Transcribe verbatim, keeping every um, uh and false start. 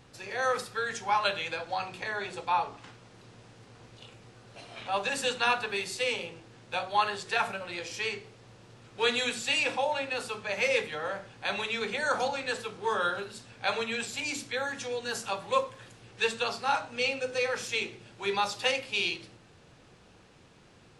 the air of spirituality that one carries about. Now, this is not to be seen that one is definitely a sheep. When you see holiness of behavior, and when you hear holiness of words, and when you see spiritualness of look, this does not mean that they are sheep. We must take heed.